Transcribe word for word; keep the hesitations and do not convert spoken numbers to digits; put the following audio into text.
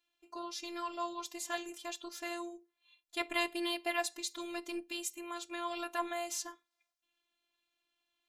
είναι ο λόγος της αλήθειας του Θεού και πρέπει να υπερασπιστούμε την πίστη μας με όλα τα μέσα.